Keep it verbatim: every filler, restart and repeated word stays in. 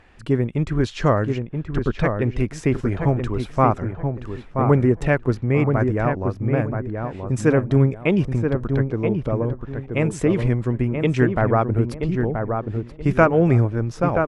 given into his charge given into to his protect charge, and take safely home to his father. Home to his father. And when the attack was made by the outlaws' men, instead of doing anything to protect the little fellow and save him from being injured by Robin Hood's people, he thought only of himself.